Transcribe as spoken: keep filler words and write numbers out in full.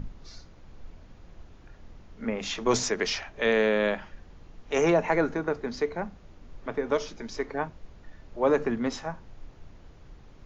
ماشي بص يا باشا، آه، ايه هي الحاجة اللي تقدر تمسكها ما تقدرش تمسكها ولا تلمسها